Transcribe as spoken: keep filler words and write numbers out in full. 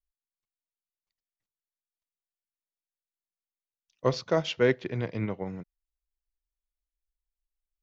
Oskar schwelgte in Erinnerungen.